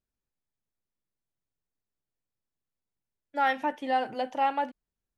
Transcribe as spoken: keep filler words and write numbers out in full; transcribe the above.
No, infatti la, la trama